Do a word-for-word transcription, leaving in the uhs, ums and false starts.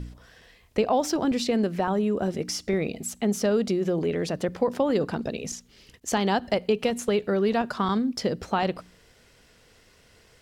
They also understand the value of experience, and so do the leaders at their portfolio companies. Sign up at it gets late early dot com to apply to